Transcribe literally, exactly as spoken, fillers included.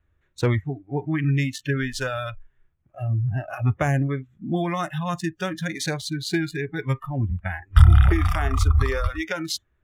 So we thought what we need to do is uh, um, have a band with more light-hearted, don't take yourself so seriously, a bit of a comedy band. Big fans of the, uh, you're going to